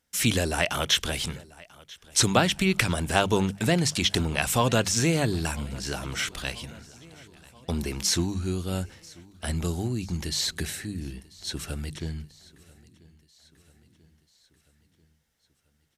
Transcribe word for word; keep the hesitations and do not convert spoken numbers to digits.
vielerlei Art sprechen. Zum Beispiel kann man Werbung, wenn es die Stimmung erfordert, sehr langsam sprechen, um dem Zuhörer ein beruhigendes Gefühl zu vermitteln